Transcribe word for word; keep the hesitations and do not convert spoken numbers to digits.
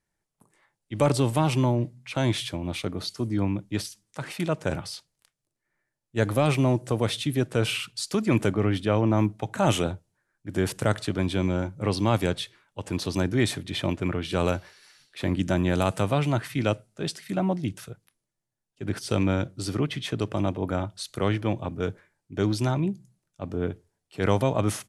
I bardzo ważną częścią naszego studium jest ta chwila teraz. Jak ważną to właściwie też studium tego rozdziału nam pokaże, gdy w trakcie będziemy rozmawiać o tym, co znajduje się w dziesiątym rozdziale Księgi Daniela. Ta ważna chwila to jest chwila modlitwy, kiedy chcemy zwrócić się do Pana Boga z prośbą, aby był z nami, aby kierował, aby